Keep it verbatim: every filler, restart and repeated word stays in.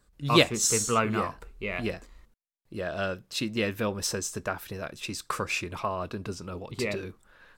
After yes. it's been blown yeah. up. Yeah. Yeah. Yeah. Uh, she, yeah. Vilma says to Daphne that she's crushing hard and doesn't know what to yeah. do.